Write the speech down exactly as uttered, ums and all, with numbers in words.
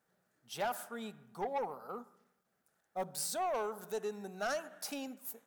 Jeffrey Gorer, observed that in the nineteenth